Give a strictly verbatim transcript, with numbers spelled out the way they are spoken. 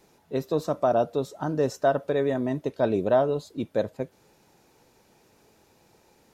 Estos aparatos han de estar previamente calibrados y perfectamente